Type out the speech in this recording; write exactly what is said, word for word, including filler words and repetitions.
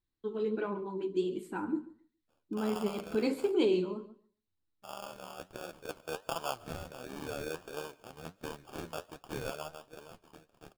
Não vou lembrar o nome dele, sabe? Mas é por esse meio. Ah, não, é, é, é, é, é, é, é, é, é, é, é, é, é, é, é, é, é, é,